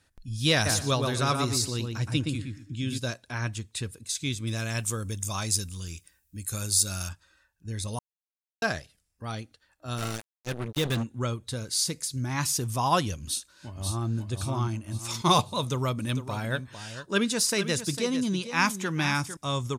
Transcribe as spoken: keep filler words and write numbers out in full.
Yes. yes. Well, well, there's, there's obviously, obviously, I think, I think you, you use that adjective, excuse me, that adverb advisedly, because uh, there's a lot to say, right? Uh, Edward Gibbon wrote uh, six massive volumes wow. on the wow. decline wow. and fall of the Roman Empire. The Roman Empire. Let me just say Let this. Just beginning say this. in the Beginning aftermath, after- of the